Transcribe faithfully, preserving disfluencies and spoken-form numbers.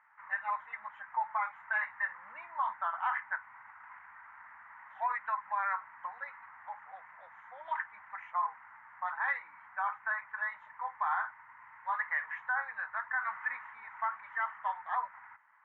En als iemand zijn kop uitsteekt en niemand daarachter gooit ook maar een blik of, of, of volgt die persoon van hé, hey, daar steekt er een zijn kop uit, laat ik hem steunen. Dat kan op drie, vier vakjes afstand ook.